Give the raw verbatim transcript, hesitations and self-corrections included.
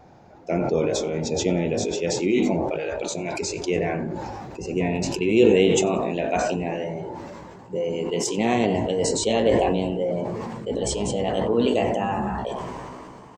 tanto de las organizaciones de la sociedad civil como para las personas que se quieran, que se quieran inscribir. De hecho, en la página de, de, del SINAE, en las redes sociales también de, de Presidencia de la República, está